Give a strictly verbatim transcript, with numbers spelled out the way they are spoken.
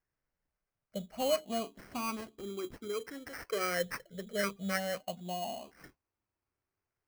The poet wrote a sonnet in which Milton describes the great merit of laws.